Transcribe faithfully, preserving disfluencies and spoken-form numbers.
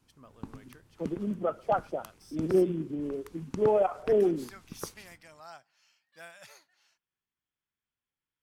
For the infrastructure, in the employer own.